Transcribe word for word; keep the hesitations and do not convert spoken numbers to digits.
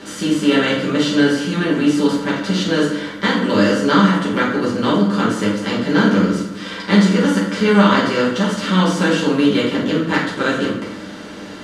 C C M A commissioners, human resource practitioners and lawyers now have to grapple with novel concepts and conundrums. And to give us a clearer idea of just how social media can impact both